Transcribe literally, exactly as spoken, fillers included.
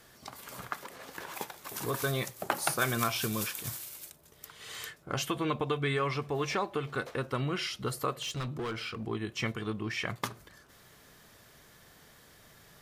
Вот они, сами наши мышки. Что-то наподобие я уже получал, только эта мышь достаточно больше будет, чем предыдущая.